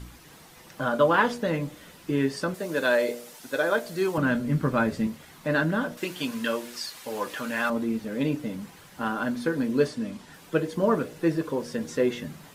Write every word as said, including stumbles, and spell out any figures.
Uh, the last thing is something that I that I like to do when I'm improvising, and I'm not thinking notes or tonalities or anything. Uh, I'm certainly listening, but it's more of a physical sensation.